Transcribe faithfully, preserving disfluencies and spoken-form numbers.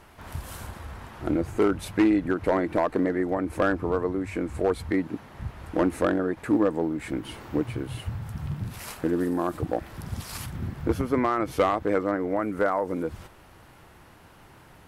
On the third speed, you're only talking maybe one firing per revolution. Fourth speed, one firing every two revolutions, which is pretty remarkable. This was a monosop. It has only one valve in the